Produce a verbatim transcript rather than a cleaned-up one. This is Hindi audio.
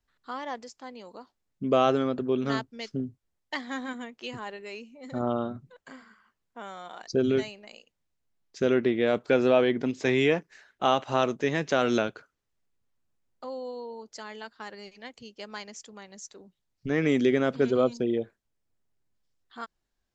हाँ, राजस्थान ही होगा। बाद में मत बोलना। मैप में हम्म, कि हार गई। हाँ। हाँ। चलो। नहीं नहीं। चलो ठीक है, आपका जवाब एकदम सही है। आप हारते हैं चार लाख। ओ, चार लाख हार गई ना, ठीक है, माइनस टू माइनस टू। नहीं नहीं, लेकिन आपका जवाब हम्म। सही है। हाँ।